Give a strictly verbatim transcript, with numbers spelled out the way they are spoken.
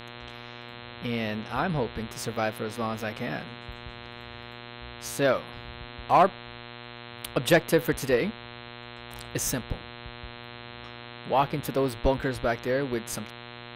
And I'm hoping to survive for as long as I can. So, our objective for today is simple. Walk into those bunkers back there with some